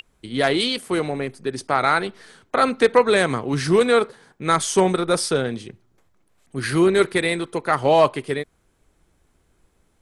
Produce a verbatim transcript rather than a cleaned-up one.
E aí foi o momento deles pararem para não ter problema. O Júnior na sombra da Sandy. O Júnior querendo tocar rock, querendo